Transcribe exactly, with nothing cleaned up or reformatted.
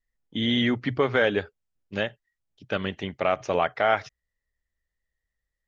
e o Pipa Velha, né? Que também tem pratos à la carte.